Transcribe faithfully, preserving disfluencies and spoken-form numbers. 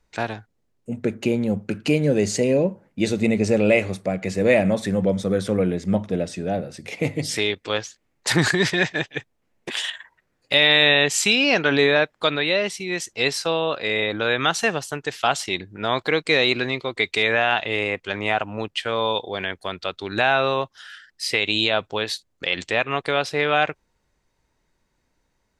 claro. Un pequeño, pequeño deseo, y eso tiene que ser lejos para que se vea, ¿no? Si no, vamos a ver solo el smog de la ciudad, así que... Sí, pues. Eh, sí, en realidad, cuando ya decides eso, eh, lo demás es bastante fácil, ¿no? Creo que de ahí lo único que queda eh, planear mucho, bueno, en cuanto a tu lado, sería pues el terno que vas a llevar,